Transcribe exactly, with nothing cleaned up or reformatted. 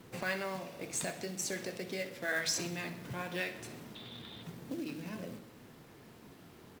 Final acceptance certificate for our C MAC project. Oh, you have it.